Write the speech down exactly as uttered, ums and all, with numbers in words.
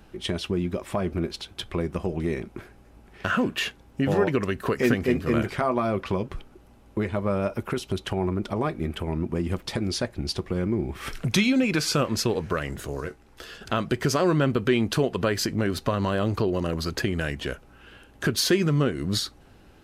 chess where you've got five minutes to, to play the whole game. Ouch. You've or really got to be quick in, thinking in, for in that. In the Carlisle Club, we have a, a Christmas tournament, a lightning tournament, where you have ten seconds to play a move. Do you need a certain sort of brain for it? Um, because I remember being taught the basic moves by my uncle when I was a teenager. Could see the moves,